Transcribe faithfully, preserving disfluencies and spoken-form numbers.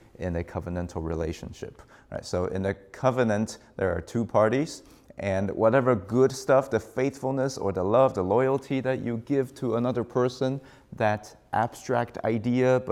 in a covenantal relationship, right? So in a covenant, there are two parties, and whatever good stuff, the faithfulness or the love, the loyalty that you give to another person, that abstract idea, but